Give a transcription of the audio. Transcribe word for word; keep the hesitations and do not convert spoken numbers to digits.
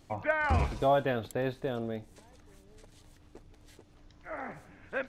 Oh, the guy downstairs down me.